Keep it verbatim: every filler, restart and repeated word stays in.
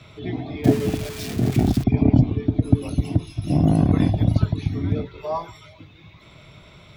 बड़ी दिल से खुश हुई है तमाम